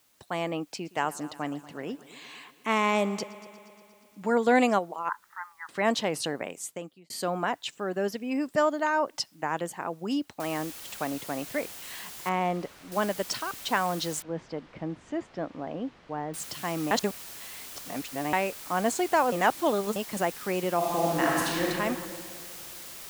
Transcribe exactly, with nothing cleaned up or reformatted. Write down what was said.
Planning two thousand twenty-three. And we're learning a lot from your franchise surveys. Thank you so much for those of you who filled it out. That is how we planned twenty twenty-three. And one of the top challenges listed consistently was time management. I honestly thought it was enough because I created a whole master your time